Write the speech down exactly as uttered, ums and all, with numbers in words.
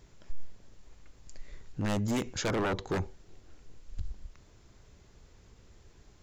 найди шарлотку